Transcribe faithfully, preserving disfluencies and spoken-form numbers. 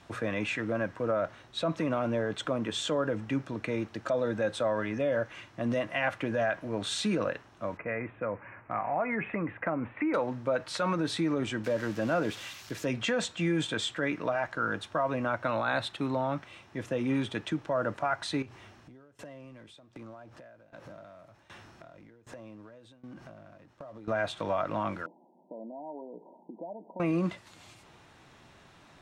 finish, you're going to put a something on there. It's going to sort of duplicate the color that's already there, and then after that we'll seal it. Okay, so uh, all your sinks come sealed, but some of the sealers are better than others. If they just used a straight lacquer, it's probably not going to last too long. If they used a two-part epoxy, urethane or something like that, uh, uh, urethane resin, uh, it probably lasts a lot longer. So now we're, we got it cleaned.